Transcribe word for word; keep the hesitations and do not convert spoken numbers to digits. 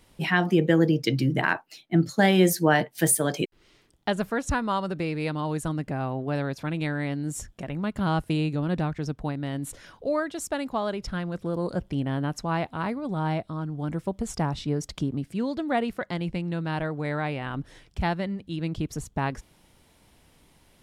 We have the ability to do that. And play is what facilitates. As a first-time mom with a baby, I'm always on the go, whether it's running errands, getting my coffee, going to doctor's appointments, or just spending quality time with little Athena. And that's why I rely on Wonderful Pistachios to keep me fueled and ready for anything, no matter where I am. Kevin even keeps us bags.